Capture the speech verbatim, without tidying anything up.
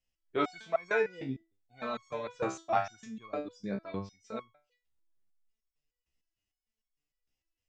Eu assisto mais anime em relação a essas partes assim de lado ocidental, assim, sabe?